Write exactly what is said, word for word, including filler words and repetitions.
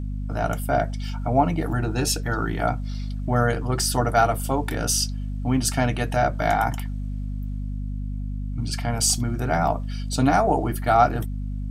that effect. I want to get rid of this area where it looks sort of out of focus, and we just kind of get that back and just kind of smooth it out. So now what we've got is